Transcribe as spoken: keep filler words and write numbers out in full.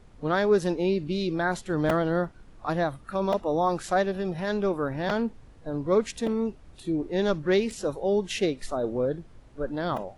When I was an A B master mariner, I'd have come up alongside of him hand over hand and broached him to in a brace of old shakes, I would. But now,